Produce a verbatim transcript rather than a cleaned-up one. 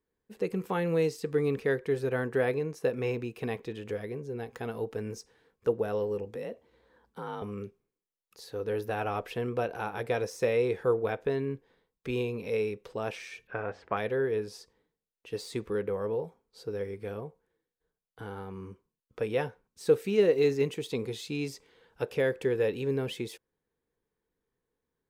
If they can find ways to bring in characters that aren't dragons that may be connected to dragons, and that kind of opens the well a little bit. Um, so there's that option. But uh, I gotta say, her weapon being a plush uh, spider is just super adorable. So there you go. Um, but yeah, Sophia is interesting because she's a character that, even though she's